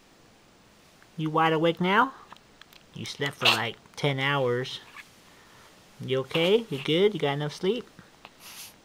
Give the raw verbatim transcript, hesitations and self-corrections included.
You wide awake now? You slept for like ten hours. You okay? You good? You got enough sleep?